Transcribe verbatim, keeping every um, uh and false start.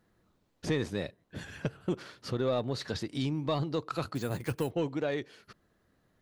せんえんですね。それはもしかしてインバウンド価格じゃないかと思うぐらい